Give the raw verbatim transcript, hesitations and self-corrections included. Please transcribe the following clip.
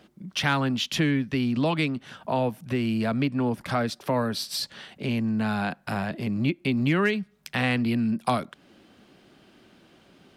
challenge to the logging of the uh, mid-north coast forests in uh, uh, in in Newry and in Oak.